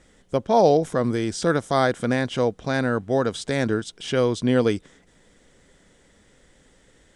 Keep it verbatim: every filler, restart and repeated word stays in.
The poll from the Certified Financial Planner Board of Standards shows nearly